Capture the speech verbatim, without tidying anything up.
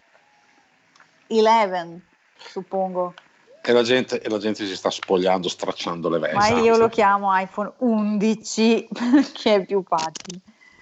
Eleven, suppongo. E la gente, e la gente si sta spogliando, stracciando le vesti. Ma io lo chiamo iPhone undici perché è più facile.